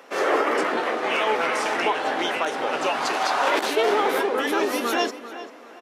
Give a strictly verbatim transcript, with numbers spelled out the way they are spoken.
You know what? Baseball adopted.